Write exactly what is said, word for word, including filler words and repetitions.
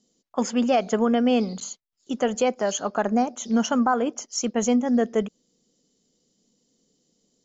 Els bitllets, abonaments i targetes o carnets no són vàlids si presenten deteriorats.